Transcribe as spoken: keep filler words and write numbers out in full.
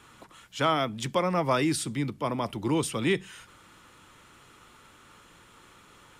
já de Paranavaí subindo para o Mato Grosso ali.